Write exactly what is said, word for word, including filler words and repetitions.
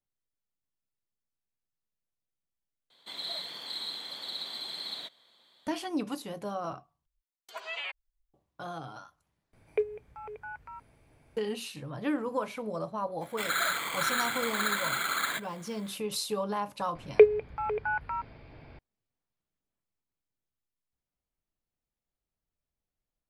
但是你不觉得呃真实吗？就是如果是我的话，我会，我现在会用那种软件去修 live 照片。